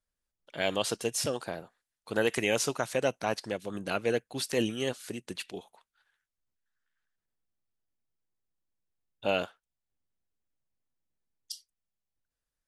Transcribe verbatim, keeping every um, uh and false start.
É a nossa tradição, cara. Quando eu era criança, o café da tarde que minha avó me dava era costelinha frita de porco. Ah,